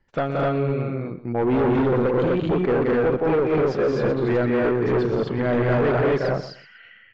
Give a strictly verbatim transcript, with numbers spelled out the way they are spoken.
Están movidos por el equipo que desde el pueblo se estudian de esas unidades becas